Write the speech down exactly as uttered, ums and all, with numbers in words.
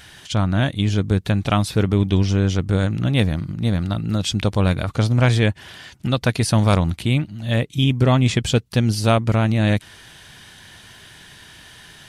i żeby ten transfer był duży, żeby, no nie wiem, nie wiem na, na czym to polega. W każdym razie, no takie są warunki i broni się przed tym zabrania jak